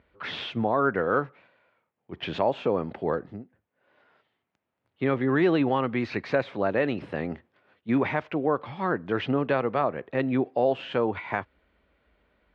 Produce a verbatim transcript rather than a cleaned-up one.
smarter, which is also important. You know, if you really want to be successful at anything, you have to work hard. There's no doubt about it. And you also have